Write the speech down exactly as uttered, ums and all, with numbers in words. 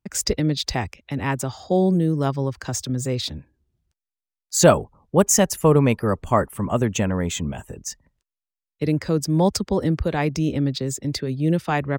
text-to-image tech and adds a whole new level of customization. So, what sets PhotoMaker apart from other generation methods? It encodes multiple input I D images into a unified representation